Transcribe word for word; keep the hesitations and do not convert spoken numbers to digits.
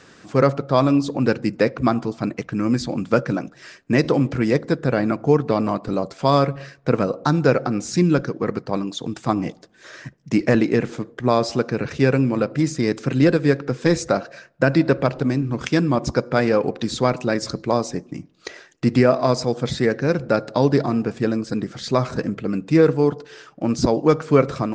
voorafbetalings onder die dekmantel van ekonomiese ontwikkeling, net om projekteterreine kort daarna te laat vaar, terwyl ander aansienlike oorbetalings ontvang het. Die L E R vir plaaslike regering Molapisi het verlede week bevestig dat die departement nog geen maatskappye op die swartlys geplaas het nie. Die D A A sal verseker dat al die aanbevelings in die verslag geïmplementeer word. Ons sal ook voortgaan